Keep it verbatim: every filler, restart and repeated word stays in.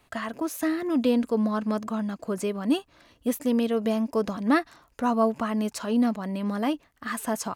कारको सानो डेन्टको मर्मत गर्न खोजेँ भने यसले मेरो ब्याङ्कको धनमा प्रभाव पार्ने छैन भन्ने मलाई आशा छ।